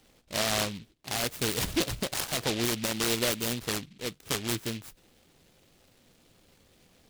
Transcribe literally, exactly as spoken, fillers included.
Um, I actually have a weird memory of that game for for reasons